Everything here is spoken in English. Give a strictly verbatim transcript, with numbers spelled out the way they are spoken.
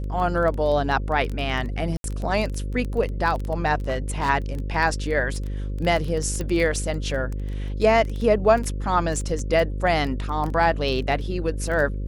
honorable and upright man, and his client's frequent doubtful methods had, in past years, met his severe censure. Yet he had once promised his dead friend, Tom Bradley, that he would serve